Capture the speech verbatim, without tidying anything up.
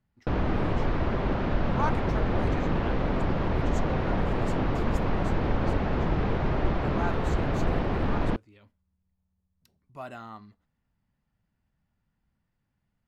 Rocket Triple H isn't happy because Triple H is going around the face of Batista WrestleMania. I'd rather see him stay, to be honest with you. But, um,